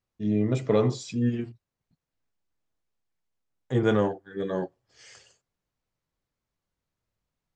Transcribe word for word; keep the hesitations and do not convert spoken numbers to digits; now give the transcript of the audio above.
E, mas pronto, e ainda não, ainda não.